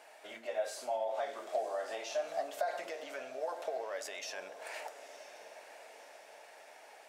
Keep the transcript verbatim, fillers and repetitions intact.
You get a small hyperpolarization, and in fact you get even more polarization